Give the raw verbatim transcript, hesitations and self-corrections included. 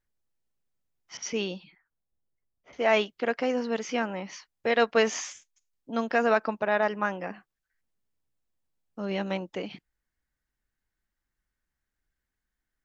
Sí, sí hay, creo que hay dos versiones, pero pues nunca se va a comparar al manga, obviamente.